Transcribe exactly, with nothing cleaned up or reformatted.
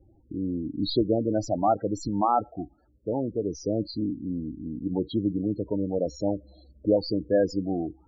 e, e chegando nessa marca, desse marco tão interessante e, e, e motivo de muita comemoração, que é o centésimo